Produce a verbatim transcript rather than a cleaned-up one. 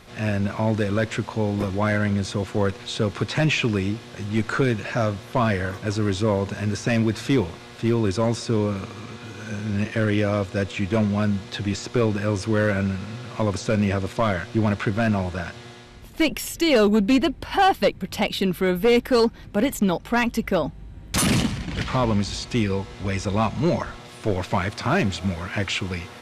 and all the electrical wiring and so forth. So potentially you could have fire as a result, and the same with fuel. Fuel is also a, an area of that you don't want to be spilled elsewhere and all of a sudden you have a fire. You want to prevent all that. Thick steel would be the perfect protection for a vehicle, but it's not practical. The problem is the steel weighs a lot more, four or five times more actually.